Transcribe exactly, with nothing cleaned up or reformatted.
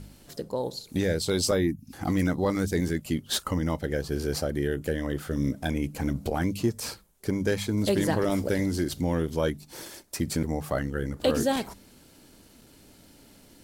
the goals. Yeah, so it's like, I mean, one of the things that keeps coming up, I guess, is this idea of getting away from any kind of blanket conditions exactly. being put on things. It's more of like teaching a more fine-grained approach. Exactly.